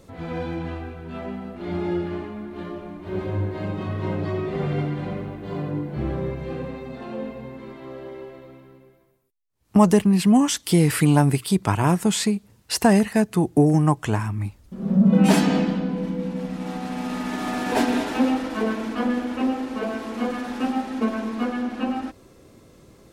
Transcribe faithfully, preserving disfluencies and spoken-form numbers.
Μοντερνισμός και φινλανδική παράδοση στα έργα του Ούνο Κλάμι.